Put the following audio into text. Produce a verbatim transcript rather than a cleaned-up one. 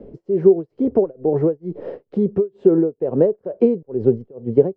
séjour au ski pour la bourgeoisie qui peut se le permettre et pour les auditeurs du direct,